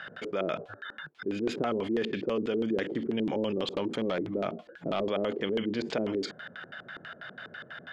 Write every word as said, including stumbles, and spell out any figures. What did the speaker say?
that is this time of year she tells them if they are keeping him on or something like that. And I was like, okay, maybe this time he's